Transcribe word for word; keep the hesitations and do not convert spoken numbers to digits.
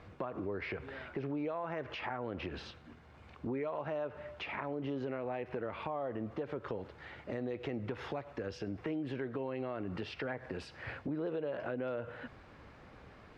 but worship. Because we all have challenges. We all have challenges in our life that are hard and difficult and that can deflect us, and things that are going on and distract us. We live in a, in a